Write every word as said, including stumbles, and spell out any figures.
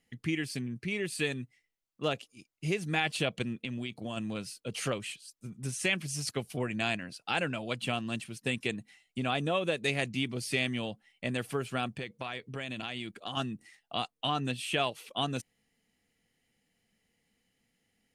Peterson. And Peterson, look, his matchup in, in week one was atrocious. The, the San Francisco forty-niners, I don't know what John Lynch was thinking. You know, I know that they had Deebo Samuel and their first round pick by Brandon Ayuk on uh, on the shelf, on the